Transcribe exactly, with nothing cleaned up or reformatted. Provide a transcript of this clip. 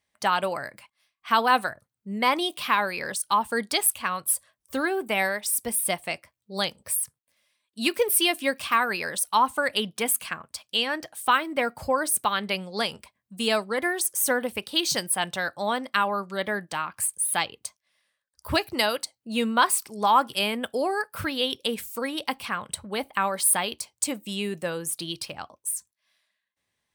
dot org. However, many carriers offer discounts through their specific links. You can see if your carriers offer a discount and find their corresponding link via Ritter's Certification Center on our Ritter Docs site. Quick note, you must log in or create a free account with our site to view those details.